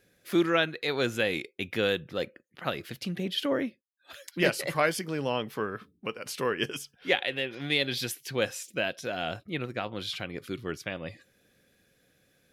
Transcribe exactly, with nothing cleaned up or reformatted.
Food Run, it was a, a good, like, probably fifteen page story. Yeah, surprisingly long for what that story is. Yeah, and then in the end, it's just the twist that, uh, you know, the goblin was just trying to get food for his family.